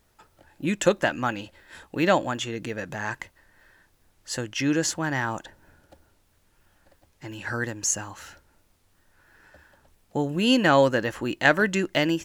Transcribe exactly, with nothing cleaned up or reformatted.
You took that money. We don't want you to give it back." So Judas went out, and he hurt himself. Well, we know that if we ever do anything